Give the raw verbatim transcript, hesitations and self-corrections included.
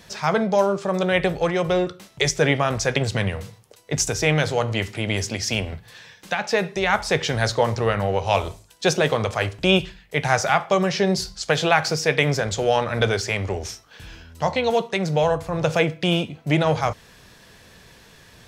Haven't borrowed from the native Oreo build is the revamped settings menu. It's the same as what we've previously seen. That said, the app section has gone through an overhaul. Just like on the five T, it has app permissions, special access settings, and so on under the same roof. Talking about things borrowed from the five T, we now have